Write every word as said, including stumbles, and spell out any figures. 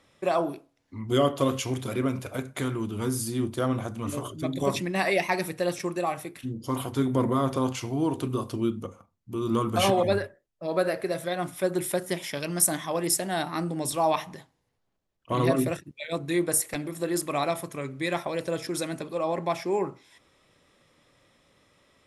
كتير قوي. بيقعد ثلاث شهور تقريبا تاكل وتغذي وتعمل لحد ما الفرخه ما بتاخدش تكبر. منها اي حاجه في الثلاث شهور دول على فكره. الفرخه تكبر بقى ثلاث شهور وتبدا تبيض بقى، بيض اللي هو اه هو البشري. بدأ هو بدأ كده فعلا، فضل فاتح شغال مثلا حوالي سنة، عنده مزرعة واحدة انا اللي هي بقول الفراخ البياض دي، بس كان بيفضل يصبر عليها فترة كبيرة حوالي ثلاث شهور زي ما انت بتقول او اربع شهور.